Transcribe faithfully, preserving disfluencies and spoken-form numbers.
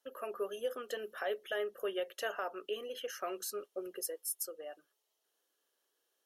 konkurrierenden Pipeline-Projekte haben ähnliche Chancen, umgesetzt zu werden.